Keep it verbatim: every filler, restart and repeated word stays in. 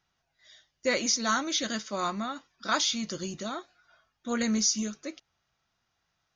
Der islamische Reformer Raschid Rida polemisierte